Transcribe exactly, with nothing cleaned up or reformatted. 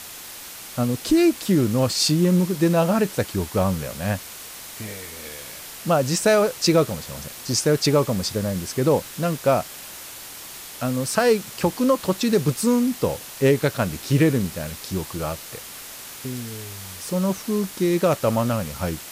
あの京急の シーエム で流れてた記憶があるんだよね。まあ実際は違うかもしれません。実際は違うかもしれないんですけど、なんかあの最曲の途中でブツンと映画館で切れるみたいな記憶があって、その風景が頭の中に入っ